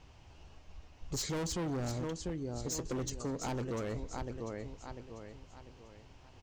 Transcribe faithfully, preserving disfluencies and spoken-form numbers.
The Slaughter Yard is a political allegory.